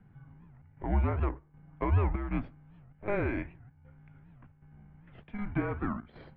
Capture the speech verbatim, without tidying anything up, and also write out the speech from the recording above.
Or was that no? Oh no, there it is. Hey! It's two Dethers.